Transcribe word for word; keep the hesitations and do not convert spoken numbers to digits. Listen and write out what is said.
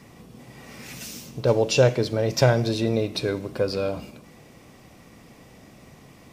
Double check as many times as you need to, because uh,